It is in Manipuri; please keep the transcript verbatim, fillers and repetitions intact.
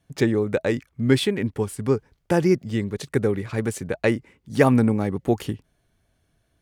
ꯆꯌꯣꯜꯗ ꯑꯩ ꯃꯤꯁꯟ ꯏꯝꯄꯣꯁꯤꯕꯜ ꯇꯔꯦꯠ ꯌꯦꯡꯕ ꯆꯠꯀꯗꯧꯔꯤ ꯍꯥꯏꯕꯁꯤꯗ ꯑꯩ ꯌꯥꯝꯅ ꯅꯨꯡꯉꯥꯏꯕ ꯄꯣꯛꯈꯤ꯫